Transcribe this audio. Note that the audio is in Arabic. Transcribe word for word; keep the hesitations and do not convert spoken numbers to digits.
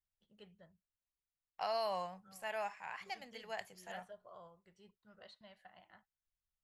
جدا. اه اه، بصراحة احلى من جديد دلوقتي بصراحة. للأسف، اه جديد مبقاش نافع يعني.